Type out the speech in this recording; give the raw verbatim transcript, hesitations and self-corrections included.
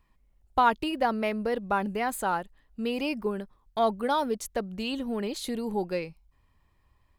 Party ਦਾ member ਬਣਦੀਆਂ ਸਾਰ ਮੇਰੇ ਗੁਣ ਔਗੁਣਾਂ ਵਿਚ ਤਬਦੀਲ ਹੋਣੇ ਸ਼ੁਰੂ ਹੋ ਗਏ.